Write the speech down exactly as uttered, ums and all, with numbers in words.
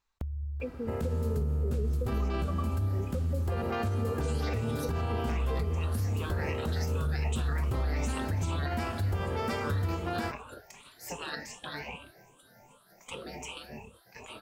So that's by to maintain